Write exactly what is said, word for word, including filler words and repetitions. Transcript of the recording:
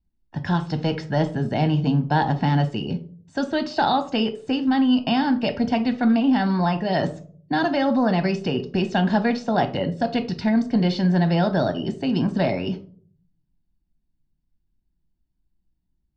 The cost to fix this is anything but a fantasy. So switch to Allstate, save money, and get protected from mayhem like this. Not available in every state, based on coverage selected, subject to terms, conditions, and availability. Savings vary.